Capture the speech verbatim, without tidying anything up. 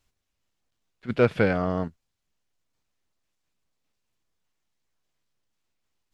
Tout à fait, hein.